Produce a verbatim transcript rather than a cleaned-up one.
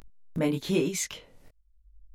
Manikæisk